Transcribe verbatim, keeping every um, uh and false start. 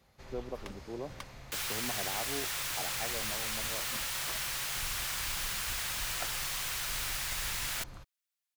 خبرة في البطولة، بس هم هيلعبوا على حاجة من أول مرة.